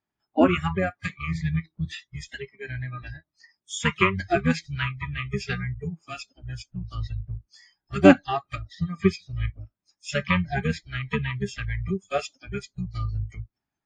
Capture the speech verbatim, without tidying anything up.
और यहाँ पे आपका एज लिमिट कुछ इस तरीके का रहने वाला है, second August nineteen ninety seven to first August two thousand to. अगर आपका, सुनो फिर से सुनो एक बार, second August nineteen ninety seven to first August two thousand to,